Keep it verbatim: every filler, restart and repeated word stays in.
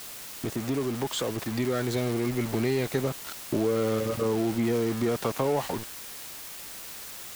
بتديله بالبوكس او بتديله يعني زي ما بنقول بالبنيه كده، وبيتطوح